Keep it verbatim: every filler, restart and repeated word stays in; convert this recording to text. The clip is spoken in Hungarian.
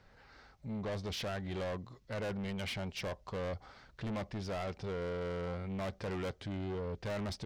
gazdaságilag eredményesen csak klimatizált, nagy területű termesztő